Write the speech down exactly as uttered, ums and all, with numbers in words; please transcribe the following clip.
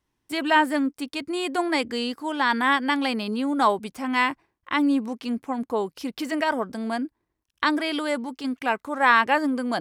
जेब्ला जों टिकेटनि दंनाय गैयैखौ लाना नांलायनायनि उनाव बिथाङा आंनि बुकिं फर्मखौ खिरखिजों गारहरदोंमोन, आं रेलवे बुकिं क्लार्कखौ रागा जोंदोंमोन।